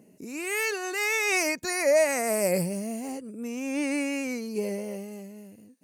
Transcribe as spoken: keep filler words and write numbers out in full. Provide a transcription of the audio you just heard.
You lifted me, yeah.